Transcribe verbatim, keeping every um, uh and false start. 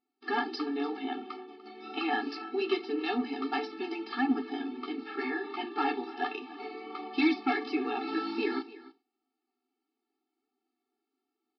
gotten to know him. And we get to know him by spending time with him in prayer and Bible study. Here's part two of The Fear of